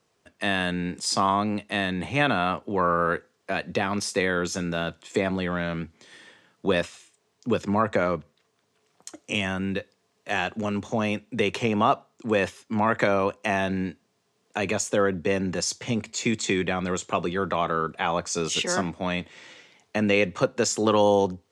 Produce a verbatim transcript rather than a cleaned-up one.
and Song and Hannah were uh, downstairs in the family room with with Marco, and at one point they came up with Marco, and I guess there had been this pink tutu down there. Was probably your daughter Alex's sure. at some point, and they had put this little